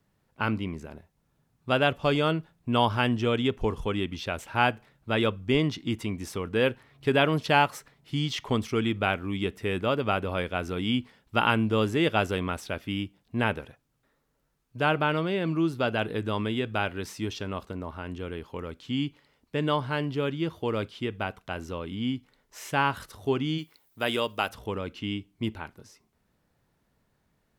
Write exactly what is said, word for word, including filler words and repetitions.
عمدی میزنه. و در پایان ناهنجاری پرخوری بیش از حد و یا بنج ایتینگ دیسوردر که در اون شخص هیچ کنترلی بر روی تعداد وعده‌های غذایی و اندازه غذای مصرفی نداره. در برنامه امروز و در ادامه بررسی و شناخت ناهنجاری خوراکی به ناهنجاری خوراکی بدغذایی، سخت خوری و یا بدخوراکی میپردازیم.